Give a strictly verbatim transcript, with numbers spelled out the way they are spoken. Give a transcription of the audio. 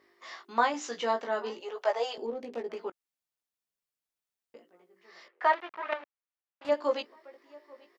My சுஜாத்ராவில் இருப்பதை உறுதிப்படுத்திக் கொண்டார். கல்விக்கூட கோவிட்